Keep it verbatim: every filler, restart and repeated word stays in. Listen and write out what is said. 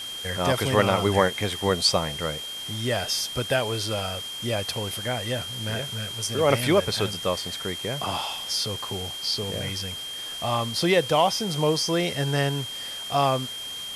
Because oh, we're not, we there. weren't, because we weren't signed, right? Yes, but that was, uh, yeah, I totally forgot. Yeah, Matt, yeah. Matt was in. We were on a few episodes of Dawson's Creek, yeah. Oh, so cool, so yeah. amazing. Um, so yeah, Dawson's mostly, and then um,